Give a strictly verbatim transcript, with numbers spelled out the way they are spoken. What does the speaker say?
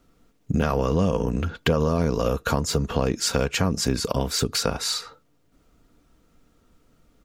Now alone, Delilah contemplates her chances of success.